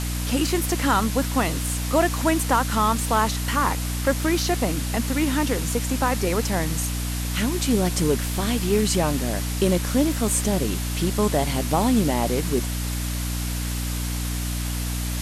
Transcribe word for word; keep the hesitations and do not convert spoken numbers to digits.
Vacations to come with Quince. Go to quince.com slash pack for free shipping and three sixty-five day returns. How would you like to look five years younger? In a clinical study, people that had volume added with